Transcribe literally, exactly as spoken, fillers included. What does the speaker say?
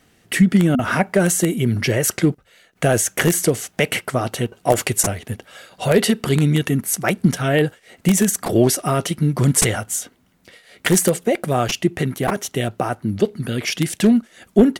Tübinger Hackgasse im Jazzclub das Christoph Beck Quartett aufgezeichnet. Heute bringen wir den zweiten Teil dieses großartigen Konzerts. Christoph Beck war Stipendiat der Baden-Württemberg Stiftung und